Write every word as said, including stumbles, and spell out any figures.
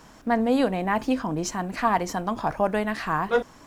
มันไม่อยู่ในหน้าที่ของดิฉันค่ะดิฉันต้องขอโทษด้วยนะคะ